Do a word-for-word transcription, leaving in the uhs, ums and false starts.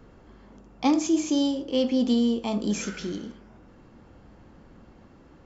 N C C A P D and E C P